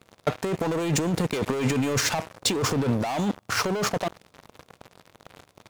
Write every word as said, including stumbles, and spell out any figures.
রাখতে পনেরোই জুন থেকে প্রয়োজনীয় সাতটি ওষুধের দাম ষোলো শতাংশ